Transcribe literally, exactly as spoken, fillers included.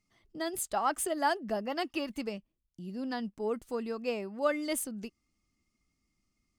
ನನ್ ಸ್ಟಾಕ್ಸೆಲ್ಲ ಗಗನಕ್ಕೇರ್ತಿವೆ! ಇದು ನನ್ ಪೋರ್ಟ್‌ಫೋಲಿಯೊಗೆ ಒಳ್ಳೆ ಸುದ್ದಿ.